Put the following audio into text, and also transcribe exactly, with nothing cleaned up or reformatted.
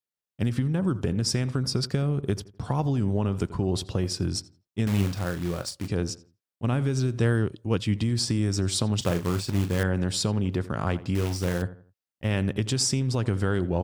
And if you've never been to San Francisco, it's probably one of the coolest places in the entire U S, because when I visited there, what you do see is there's so much diversity there and there's so many different ideals there. And it just seems like a very welcoming